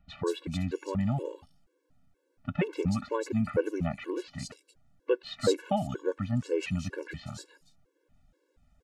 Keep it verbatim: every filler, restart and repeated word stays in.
supposed to gaze upon in awe. The painting looks like an incredibly naturalistic, but straightforward representation of the countryside.